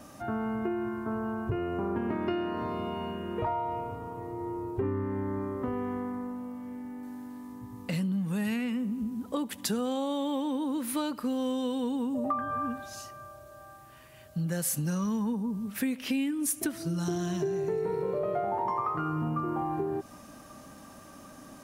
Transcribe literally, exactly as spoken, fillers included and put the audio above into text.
And when October goes, the snow begins to fly.